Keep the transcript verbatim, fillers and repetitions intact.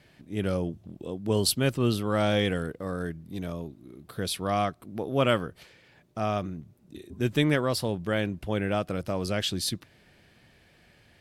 you know, Will Smith was right, or, or you know, Chris Rock, whatever. Um, the thing that Russell Brand pointed out that I thought was actually super